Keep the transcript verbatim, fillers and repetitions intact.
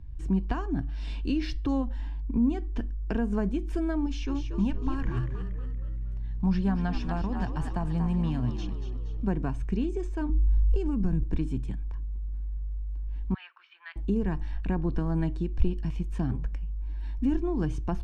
сметана, и что нет, разводиться нам еще не пора. Мужьям нашего рода оставлены мелочи: борьба с кризисом и выборы президента. Моя кузина Ира работала на Кипре официанткой. Вернулась, поскольку